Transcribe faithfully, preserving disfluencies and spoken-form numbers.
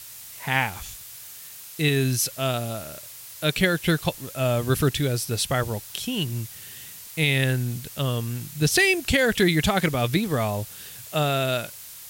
half is uh, a character called, uh, referred to as the Spiral King. And um, the same character you're talking about, Vibral, uh,